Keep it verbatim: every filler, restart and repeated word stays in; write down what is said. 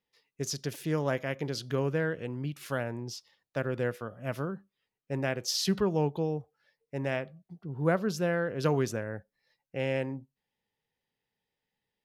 It's to feel like I can just go there and meet friends that are there forever, and that it's super local, and that whoever's there is always there. And